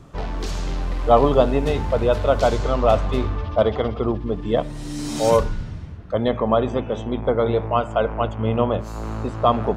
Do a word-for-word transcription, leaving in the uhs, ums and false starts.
राहुल गांधी ने एक पदयात्रा कार्यक्रम राष्ट्रीय कार्यक्रम के रूप में दिया और कन्याकुमारी से कश्मीर तक अगले पाँच साढ़े पाँच महीनों में इस काम को